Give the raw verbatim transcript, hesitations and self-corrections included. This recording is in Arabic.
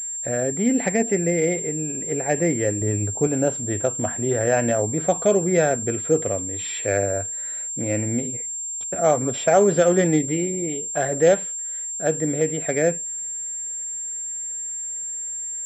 آآ دي الحاجات اللي إيه، ال العادية اللي اللي كل الناس بتطمح ليها يعني أو بيفكّروا بيها بالفطرة مش آه، يعني م آه، مش عاوز أقول إن دي أهداف قد ما هي دي حاجات